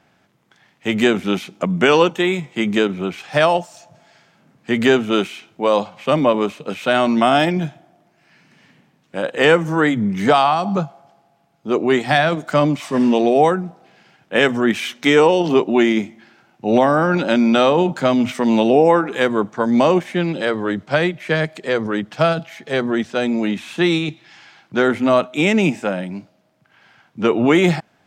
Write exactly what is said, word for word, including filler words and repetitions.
He gives us ability. He gives us health. He gives us, well, some of us, a sound mind. Uh, every job that we have comes from the Lord. Every skill that we learn and know comes from the Lord. Every promotion, every paycheck, every touch, everything we see, there's not anything that we